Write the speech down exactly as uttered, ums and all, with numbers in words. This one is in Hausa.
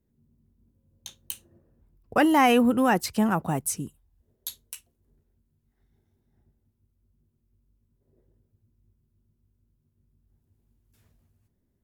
Ƙwallaye huɗu a cikin akwati.